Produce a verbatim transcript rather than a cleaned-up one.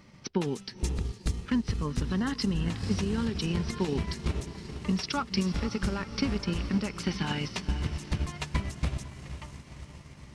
Sport. Principles of anatomy and physiology in sport. Instructing physical activity and exercise.